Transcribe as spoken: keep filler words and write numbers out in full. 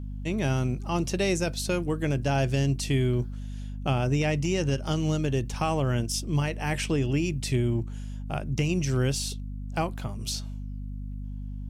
On, on today's episode, we're going to dive into uh, the idea that unlimited tolerance might actually lead to uh, dangerous outcomes.